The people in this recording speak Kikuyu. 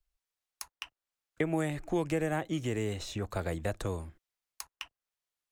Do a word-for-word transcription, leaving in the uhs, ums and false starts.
ĩmwe kuongerera igĩrĩ ciũkaga ithatũ.